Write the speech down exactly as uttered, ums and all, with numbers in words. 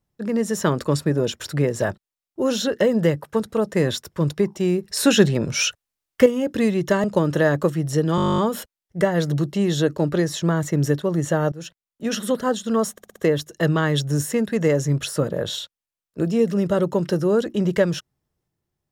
Organização de Consumidores Portuguesa. Hoje, em D E C ponto proteste ponto pt, sugerimos: quem é prioritário contra a covid dezanove, gás de botija com preços máximos atualizados e os resultados do nosso teste a mais de cento e dez impressoras. No dia de limpar o computador, indicamos